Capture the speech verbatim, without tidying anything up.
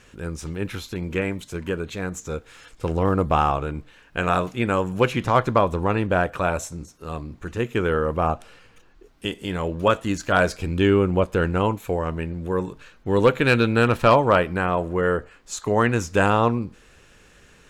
and some interesting games to get a chance to, to learn about. And, and I, you know, what you talked about, the running back class in um, particular, about, you know, what these guys can do and what they're known for. I mean, we're, we're looking at an N F L right now where scoring is down.